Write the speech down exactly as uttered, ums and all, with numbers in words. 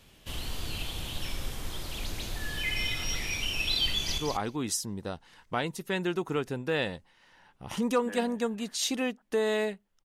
로 알고 있습니다. 마인츠 팬들도 그럴 텐데 한 경기 네. 한 경기 치를 때